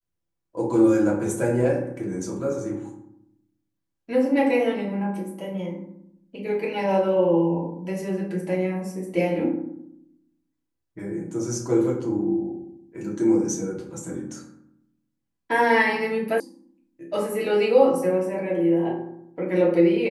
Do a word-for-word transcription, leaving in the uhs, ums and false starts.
O con lo de la pestaña que le soplas así. No se me ha caído ninguna pestaña. Y creo que no he dado deseos de pestañas este año. Eh, Entonces, ¿cuál fue tu, el último deseo de tu pastelito? Ay, de mi paso. O sea, si lo digo, se va a hacer realidad. Porque lo pedí